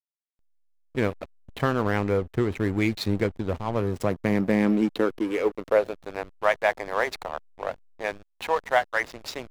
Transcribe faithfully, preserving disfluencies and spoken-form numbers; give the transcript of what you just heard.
you know, turnaround of two or three weeks, and you go through the holidays, it's like bam, bam, eat turkey, open presents, and then right back in the race car. Right. And short track racing seems